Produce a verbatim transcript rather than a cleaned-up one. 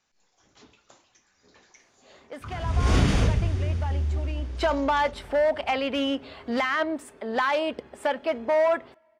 इसके अलावा cutting blade वाली छुरी, चम्मच, फोक, LED lamps, light, circuit board,